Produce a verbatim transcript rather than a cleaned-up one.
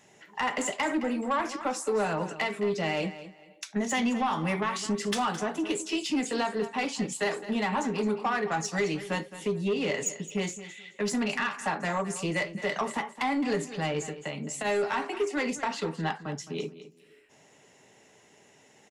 Uh, it's everybody right across the world every day. And there's only one, we're rationed to one. So I think it's teaching us a level of patience that, you know, hasn't been required of us really for, for years, because there are so many apps out there, obviously, that, that offer endless plays of things. So I think it's really special from that point of view.